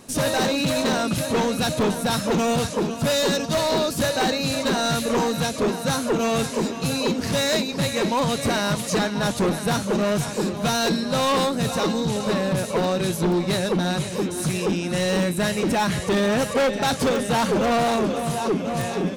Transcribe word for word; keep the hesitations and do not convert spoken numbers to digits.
برینم روزت الزهرا فردوس برینم روزت الزهرا این خیمه ماتم جنت الزهرا والله تموم آرزوی من سینه زنی تحت قبة الزهرا.